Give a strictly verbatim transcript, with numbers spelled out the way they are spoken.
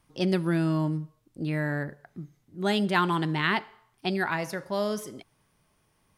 in the room, you're laying down on a mat and your eyes are closed.